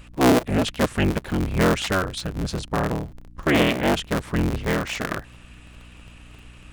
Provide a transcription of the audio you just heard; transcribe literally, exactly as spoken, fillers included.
"Oh, ask your friend to come here, sir," said Missus Bartle. "Pray ask your friend here, sir."